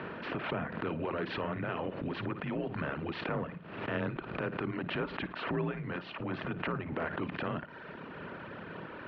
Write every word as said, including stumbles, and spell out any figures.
The fact that what I saw now was what the old man was telling, and that the majestic swirling mist was the turning back of time.